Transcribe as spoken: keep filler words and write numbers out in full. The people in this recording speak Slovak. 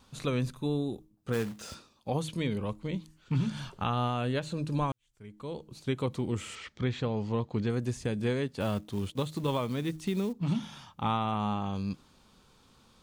v Slovensku pred ôsmimi rokmi mm-hmm. a ja som tu mal striko. Striko tu už prišiel v roku deväťdesiatdeväť a tu už dostudoval medicínu uh-huh. a